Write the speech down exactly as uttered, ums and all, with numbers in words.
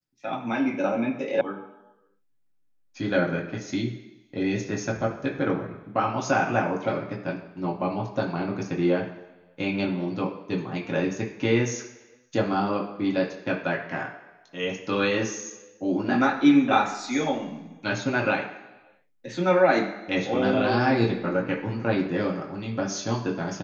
Si más mal, literalmente era... Sí, la verdad que sí, es esa parte, pero bueno, vamos a darle a otra a ver qué tal. No vamos tan mal en lo que sería en el mundo de Minecraft. Dice que es llamado Village Kataka. Esto es una una raid. invasión. No es una raid, Es una raid. es una raid. Recuerda que Oh, un raideo, no una invasión. Te están haciendo